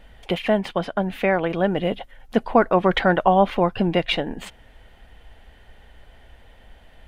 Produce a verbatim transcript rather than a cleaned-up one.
defense was unfairly limited, the court overturned all four convictions.